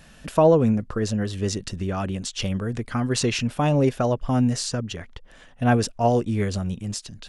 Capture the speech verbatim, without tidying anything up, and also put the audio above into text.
Following the prisoner's visit to the audience chamber, the conversation finally fell upon this subject, and I was all ears on the instant.